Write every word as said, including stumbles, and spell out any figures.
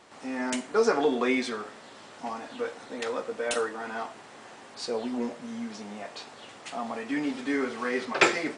And it does have a little laser on it, but I think I let the battery run out, so we won't be using it. Um, what I do need to do is raise my table